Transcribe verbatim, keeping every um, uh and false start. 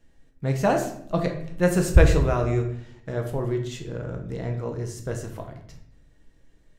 Make sense? Okay, that's a special value uh, for which uh, the angle is specified.